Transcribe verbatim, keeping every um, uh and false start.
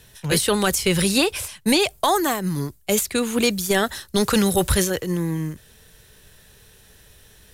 oui. sur le mois de février. Mais en amont, est-ce que vous voulez bien donc, que nous représentions... Nous...